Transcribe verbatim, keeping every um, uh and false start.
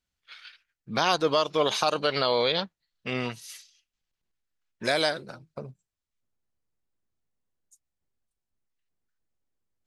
بعد برضو الحرب النووية. مم. لا لا لا.